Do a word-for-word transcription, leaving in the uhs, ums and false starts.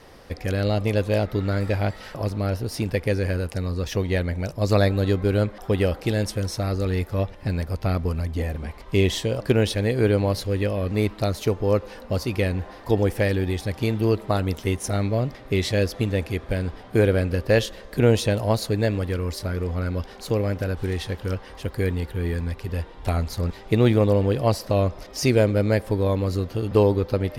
kell ellátni, illetve el tudnánk, de hát az már szinte kezelhetetlen az a sok gyermek, mert az a legnagyobb öröm, hogy a kilencven százaléka ennek a tábornak gyermek. És különösen öröm az, hogy a néptánc csoport az igen komoly fejlődésnek indult, mármint létszámban, és ez mindenképpen örvendetes, különösen az, hogy nem Magyarországról, hanem a szorványtelepülésekről és a környékről jönnek ide táncon. Én úgy gondolom, hogy azt a szívemben megfogalmazott dolgot, amit